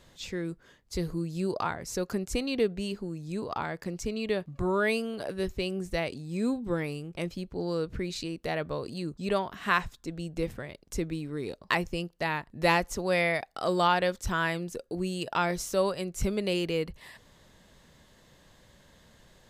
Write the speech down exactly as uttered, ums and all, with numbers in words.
true to who you are. So continue to be who you are. Continue to bring the things that you bring, and people will appreciate that about you. You don't have to be different to be real. I think that that's where a lot of times we are so intimidated